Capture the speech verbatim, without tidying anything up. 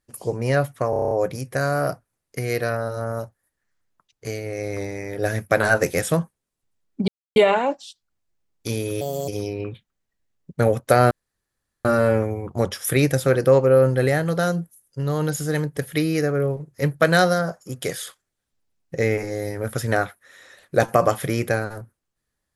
Comida favorita era eh, las empanadas de queso Ya, y, y me gustaban mucho fritas sobre todo, pero en realidad no tan, no necesariamente frita, pero empanada y queso. Eh, me fascinaba. Las papas fritas,